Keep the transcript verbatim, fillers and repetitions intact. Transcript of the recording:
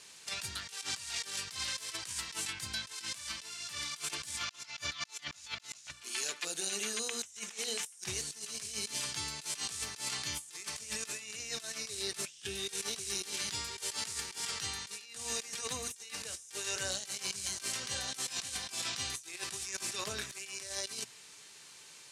Я подарю тебе цветы, цветы любви моей души, и уведу тебя в свой рай, где будем только я и